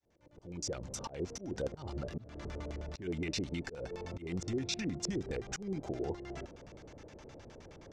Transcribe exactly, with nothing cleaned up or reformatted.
通向财富的大门。这也是一个连接世界的中国。